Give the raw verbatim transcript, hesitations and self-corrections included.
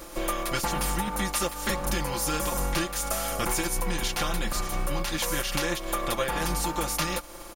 Wärst du Free-Pizza, fick, den du selber pickst. Erzählst mir, ich kann nix und ich wär schlecht, dabei rennt sogar Snee.